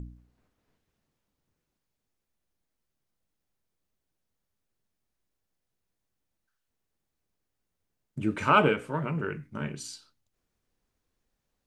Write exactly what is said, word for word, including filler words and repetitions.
You got it, four hundred. Nice.